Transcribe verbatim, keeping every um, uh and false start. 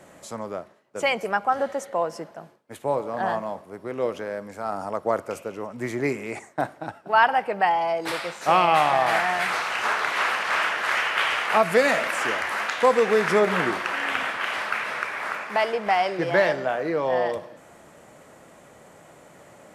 Sono da, da Senti, ma quando ti sposito? Mi sposo? No, eh. no, per quello c'è, mi sa, alla quarta stagione. Dici lì? Guarda che belli che sono. Ah. Eh. A Venezia, proprio quei giorni lì. Belli belli. Che eh. bella, io... Eh.